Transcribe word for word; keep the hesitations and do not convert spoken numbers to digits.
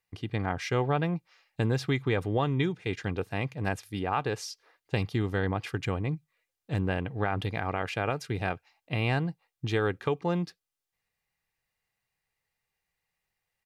keeping our show running. And this week we have one new patron to thank, and that's Viatis. Thank you very much for joining. And then rounding out our shoutouts, we have Anne, Jared Copeland,